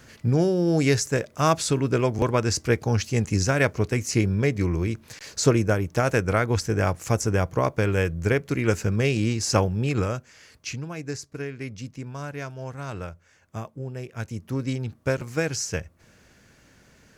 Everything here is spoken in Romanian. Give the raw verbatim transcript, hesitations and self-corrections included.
Nu este absolut deloc vorba despre conștientizarea protecției mediului, solidaritate, dragoste de a, față de aproapele, drepturile femeii sau milă, ci numai despre legitimarea morală a unei atitudini perverse.